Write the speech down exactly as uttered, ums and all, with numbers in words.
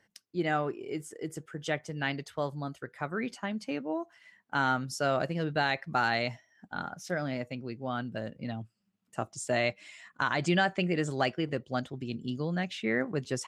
you know, it's it's a projected nine to twelve month recovery timetable. Um, so I think he'll be back by uh, certainly, I think week one, but, you know, tough to say. Uh, I do not think that it is likely that Blount will be an Eagle next year with just